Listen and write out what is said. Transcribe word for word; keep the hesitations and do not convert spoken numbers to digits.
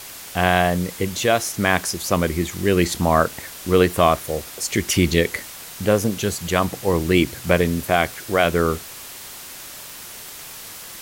And it just smacks of somebody who's really smart, really thoughtful, strategic, doesn't just jump or leap, but in fact, rather